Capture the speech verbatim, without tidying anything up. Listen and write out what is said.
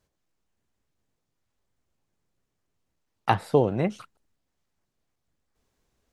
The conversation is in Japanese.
あ、そうね。